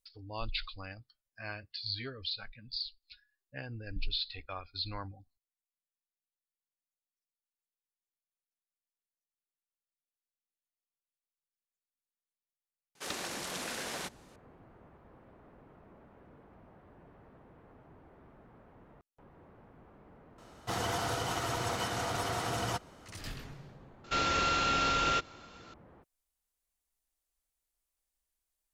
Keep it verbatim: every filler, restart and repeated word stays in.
the launch clamp at zero seconds, and then just take off as normal.